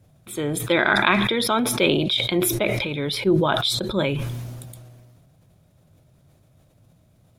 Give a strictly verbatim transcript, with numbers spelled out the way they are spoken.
There are actors on stage and spectators who watch the play.